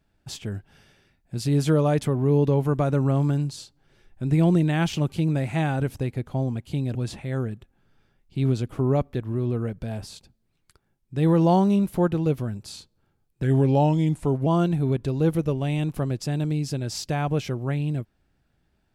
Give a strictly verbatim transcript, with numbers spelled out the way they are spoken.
As the Israelites were ruled over by the Romans, and the only national king they had, if they could call him a king, it was Herod. He was a corrupted ruler at best. They were longing for deliverance. They were longing for one who would deliver the land from its enemies and establish a reign of